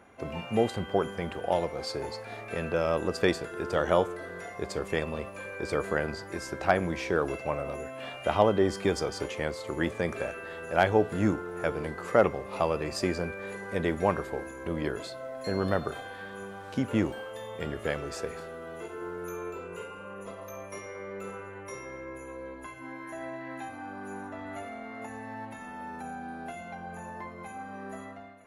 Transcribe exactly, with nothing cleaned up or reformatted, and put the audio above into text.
The most important thing to all of us is, and uh, let's face it, it's our health, it's our family, it's our friends, it's the time we share with one another. The holidays gives us a chance to rethink that, and I hope you have an incredible holiday season and a wonderful New Year's. And remember, keep you and your family safe.